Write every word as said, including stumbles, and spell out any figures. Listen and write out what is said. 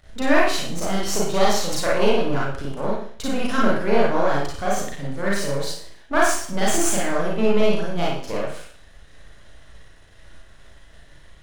Directions and suggestions for aiding young people to become agreeable and pleasant conversers must necessarily be mainly negative.